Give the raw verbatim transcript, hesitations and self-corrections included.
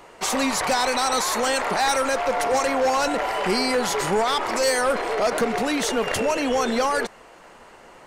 He's got it on a slant pattern at the twenty-one. He is dropped there, a completion of twenty-one yards.